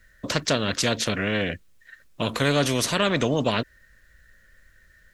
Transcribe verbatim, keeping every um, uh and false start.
탔잖아, 지하철을. 어, 그래가지고 사람이 너무 많,